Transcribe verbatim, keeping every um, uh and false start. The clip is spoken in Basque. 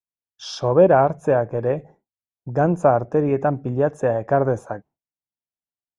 Sobera hartzeak ere gantza arterietan pilatzea ekar dezake.